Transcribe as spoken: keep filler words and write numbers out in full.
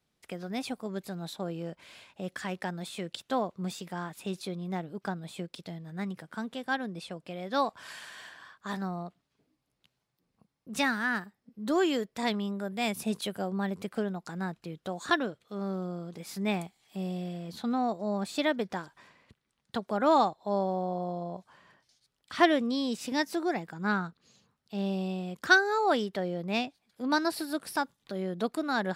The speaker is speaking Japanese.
けどね、植物のそういう、えー、開花の周期と虫が成虫になる羽化の周期というのは何か関係があるんでしょうけれど、あのじゃあどういうタイミングで成虫が生まれてくるのかなっていうと、春ですね、えー、その調べたところ春にしがつぐらいかな、えー、カンアオイというね、馬の鈴草という毒のある